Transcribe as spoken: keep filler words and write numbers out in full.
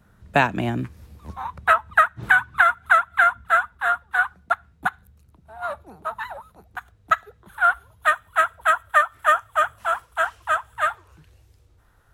Batman.